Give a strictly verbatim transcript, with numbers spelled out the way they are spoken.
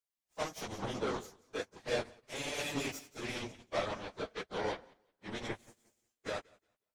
functioning windows that have any string parameter at all, even if that